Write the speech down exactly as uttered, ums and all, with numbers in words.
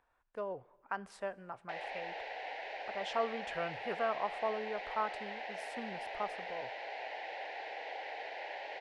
Go, uncertain of my fate, but I shall return hither or follow your party as soon as possible.